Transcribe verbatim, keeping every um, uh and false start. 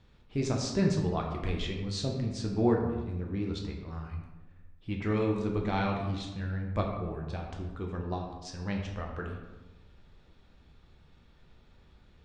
His ostensible occupation was something subordinate in the real estate line. He drove the beguiled Easterner in buckboards out to look over lots and ranch property.